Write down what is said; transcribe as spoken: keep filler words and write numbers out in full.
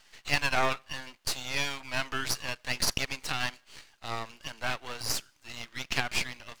handed out and to you members at Thanksgiving time, um, and that was the recapturing of